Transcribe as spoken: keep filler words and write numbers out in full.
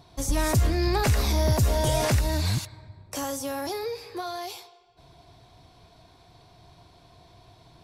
Cause you're in my head, cause you're in my